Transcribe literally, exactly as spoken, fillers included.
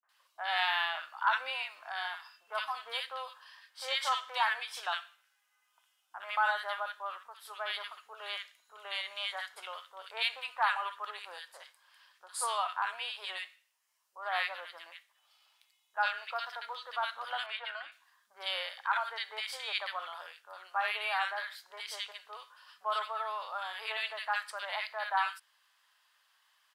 আমি যখন যেহেতু শেষ অবধি আমি ছিলাম, আমি মারা যাওয়ার পর খসরু ভাই যখন তুলে তুলে নিয়ে যাচ্ছিল, তো এন্ডিংটা আমার উপরেই হয়েছে। সো আমি হিরোইন ওরা এগারো জনের। কারণ এই কথাটা বলতে বাধ্য হলাম এই জন্য যে আমাদের দেশেই এটা বলা হয়, কারণ বাইরে আদার্স দেশে কিন্তু বড় বড় হিরোইনরা কাজ করে একটা ডান্স